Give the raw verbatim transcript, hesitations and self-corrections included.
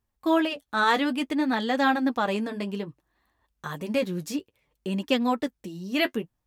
broccoli ആരോഗ്യത്തിന് നല്ലതാണെന്ന് പറയുന്നുണ്ടെങ്കിലും അതിൻറെ രുചി എനിക്കങ്ങോട്ട് തീരെ പി